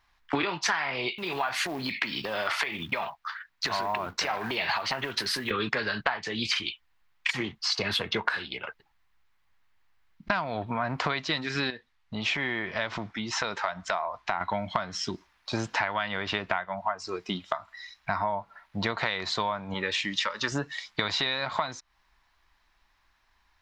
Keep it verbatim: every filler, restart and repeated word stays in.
不用再另外付一笔的费用，就是读教练，哦、好像就只是有一个人带着一起去潜水就可以了。但我蛮推荐，就是你去 F B 社团找打工换宿，就是台湾有一些打工换宿的地方，然后你就可以说你的需求，就是有些换宿